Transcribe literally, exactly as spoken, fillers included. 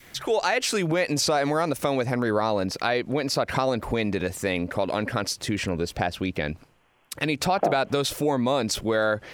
It's cool. I actually went and saw, and we're on the phone with Henry Rollins. I went and saw Colin Quinn did a thing called Unconstitutional this past weekend. And he talked about those four months where